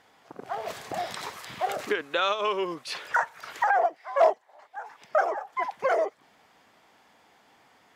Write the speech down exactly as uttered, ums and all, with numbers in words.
Good dogs.